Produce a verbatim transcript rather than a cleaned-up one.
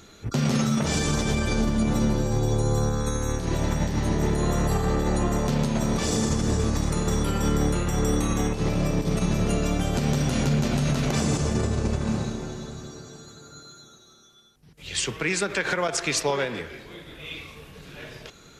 Jesu priznate Hrvatske i Slovenije?